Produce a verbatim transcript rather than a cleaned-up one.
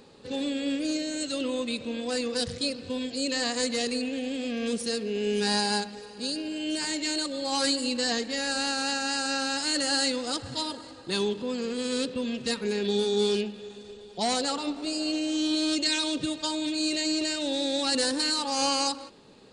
من ذنوبكم ويؤخركم إلى أجل مسمى إن أجل الله إذا جاء لا يؤخر لو كنتم تعلمون قال رب إني دعوت قومي ليلا ونهارا